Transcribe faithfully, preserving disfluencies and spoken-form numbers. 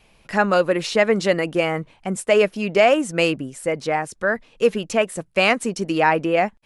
"Come over to Scheveningen again and stay a few days, maybe," said Jasper, "if he takes a fancy to the idea."